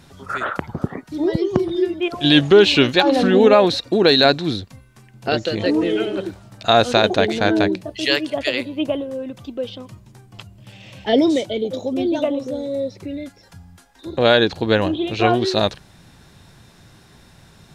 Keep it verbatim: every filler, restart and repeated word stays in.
Les bush vert fluo là. Ouh là, il est à douze. Ah, okay. Ça attaque déjà. Ah, ça attaque, ça attaque. J'ai récupéré. Le, le petit bush. Hein. Allô, mais elle est trop belle là dans un squelette. Ouais, elle est trop belle, ouais. J'avoue, ça a un truc.